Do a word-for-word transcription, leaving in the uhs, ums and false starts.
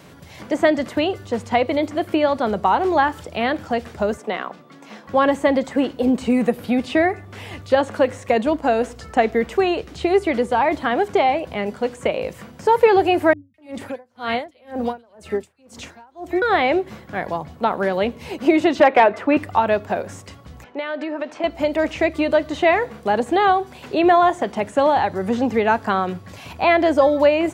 To send a tweet, just type it into the field on the bottom left and click Post Now. Want to send a tweet into the future? Just click Schedule Post, type your tweet, choose your desired time of day, and click Save. So if you're looking for a new Twitter client and one that lets your tweets travel through time, all right, well, not really, you should check out Tweak Auto Post. Now, do you have a tip, hint, or trick you'd like to share? Let us know. Email us at techzilla at revision three dot com. And as always,